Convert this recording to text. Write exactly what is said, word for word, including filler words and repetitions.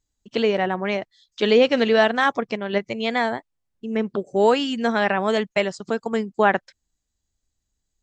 y que le diera la moneda. Yo le dije que no le iba a dar nada porque no le tenía nada y me empujó y nos agarramos del pelo. Eso fue como en cuarto.